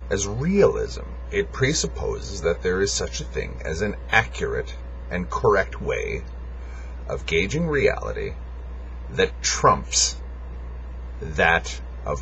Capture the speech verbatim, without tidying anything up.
As realism, it presupposes that there is such a thing as an accurate and correct way of gauging reality that trumps that